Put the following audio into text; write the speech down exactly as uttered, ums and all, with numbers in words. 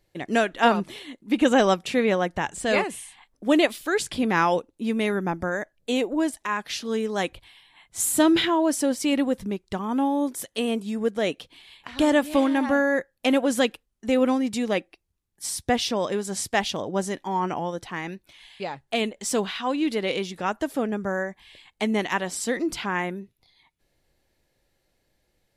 No, um, oh. because I love trivia like that. So yes. when it first came out, you may remember, it was actually like somehow associated with McDonald's, and you would like get oh, a yeah. phone number, and it was like they would only do like special. It was a special. It wasn't on all the time. Yeah. And so how you did it is you got the phone number, and then at a certain time,